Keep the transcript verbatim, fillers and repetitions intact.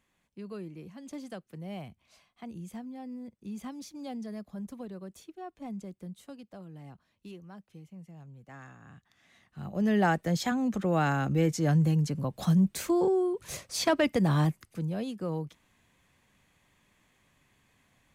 육오일이 현철 씨 덕분에 한 이, 삼 년, 이, 삼십 년 전에 권투 보려고 티비 앞에 앉아있던 추억이 떠올라요. 이 음악 귀에 생생합니다. 아, 오늘 나왔던 샹브로와 매즈 연대행 증거 권투 시합할 때 나왔군요. 이 곡.